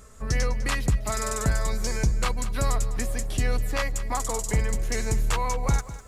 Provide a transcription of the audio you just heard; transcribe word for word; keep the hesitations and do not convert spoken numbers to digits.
Real bitch, hundred rounds in a double drum. This a kill tech. Marco been in prison for a while.